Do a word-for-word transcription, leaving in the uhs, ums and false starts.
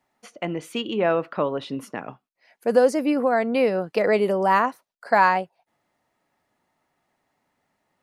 and the C E O of Coalition Snow. For those of you who are new, get ready to laugh, cry,